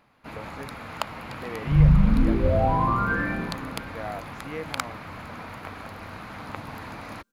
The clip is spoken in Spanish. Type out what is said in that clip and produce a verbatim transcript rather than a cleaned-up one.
Entonces debería cambiar. O sea, si hemos